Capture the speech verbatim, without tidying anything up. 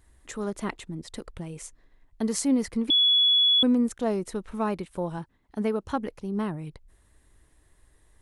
Sexual attachments took place, and as soon as convenient, women's clothes were provided for her, and they were publicly married.